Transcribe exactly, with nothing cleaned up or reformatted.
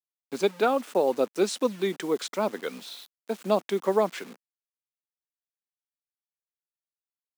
Is it doubtful that this would lead to extravagance, if not to corruption?